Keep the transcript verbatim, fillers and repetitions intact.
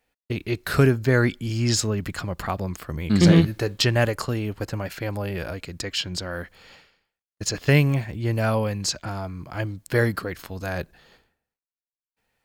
it, it could have very easily become a problem for me because mm-hmm. that genetically within my family, like addictions are, it's a thing, you know, and um, I'm very grateful that